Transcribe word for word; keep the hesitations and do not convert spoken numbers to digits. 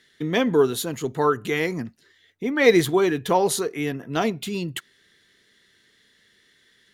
member of the Central Park Gang, and he made his way to Tulsa in nineteen twenty.